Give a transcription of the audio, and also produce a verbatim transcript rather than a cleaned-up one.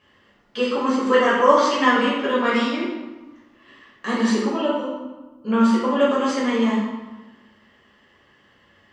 que es como si fuera arroz sin abrir, pero amarillo. Ay, no sé cómo lo, no sé cómo lo conocen allá.